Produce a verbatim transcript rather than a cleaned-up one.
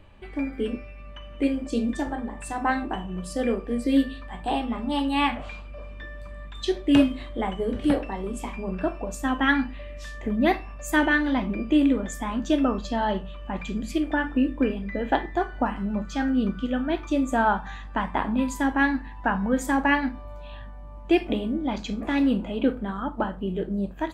Thông tin tin chính trong văn bản sao băng và một sơ đồ tư duy, và các em lắng nghe nha. Trước tiên là giới thiệu và lý giải nguồn gốc của sao băng. Thứ nhất, sao băng là những tia lửa sáng trên bầu trời và chúng xuyên qua khí quyển với vận tốc khoảng một trăm nghìn ki lô mét trên giờ và tạo nên sao băng và mưa sao băng. Tiếp đến là chúng ta nhìn thấy được nó bởi vì lượng nhiệt phát